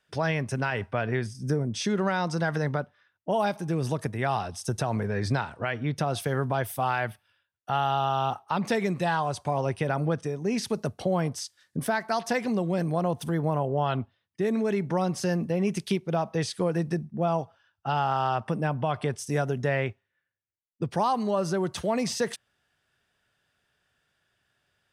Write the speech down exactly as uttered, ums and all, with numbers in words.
playing tonight, but he was doing shoot arounds and everything. But all I have to do is look at the odds to tell me that he's not, right? Utah's favored by five. Uh, I'm taking Dallas, parlay kid. I'm with you, at least with the points. In fact, I'll take them to win one oh three, one oh one. Dinwiddie, Brunson, they need to keep it up. They scored. They did well uh, putting down buckets the other day. The problem was there were twenty-six